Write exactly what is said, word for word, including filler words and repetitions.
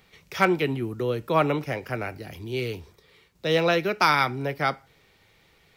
ขั้นกันอยู่โดยก้อนน้ำแข็งขนาดใหญ่นี่เองแต่อย่างไรก็ตามนะครับ